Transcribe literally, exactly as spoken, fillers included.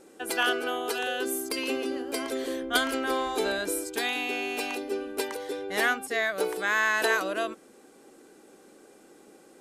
I know the steel, I know the strength, and I'm terrified out of